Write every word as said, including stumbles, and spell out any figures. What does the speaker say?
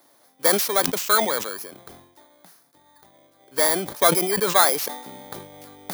Then select the firmware version. Then plug in your device